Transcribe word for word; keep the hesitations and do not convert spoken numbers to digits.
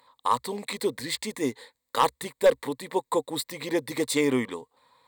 আতঙ্কিত দৃষ্টিতে কার্তিক তার প্রতিপক্ষ কুস্তিগীরের দিকে চেয়ে রইল।